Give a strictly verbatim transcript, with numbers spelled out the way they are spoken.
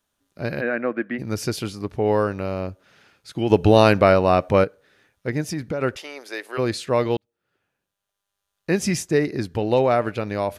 I, I know they've beaten the Sisters of the Poor and uh, School of the Blind by a lot, but against these better teams, they've really struggled. N C State is below average on the offense.